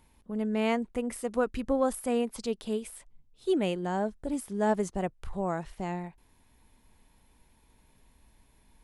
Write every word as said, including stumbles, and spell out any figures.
When a man thinks of what people will say in such a case, he may love, but his love is but a poor affair.